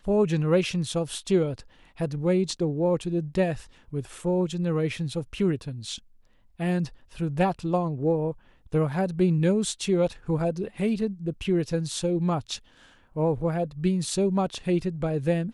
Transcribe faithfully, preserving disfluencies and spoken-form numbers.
Four generations of Stuart had waged the war to the death with four generations of Puritans, and through that long war there had been no Stuart who had hated the Puritans so much, or who had been so much hated by them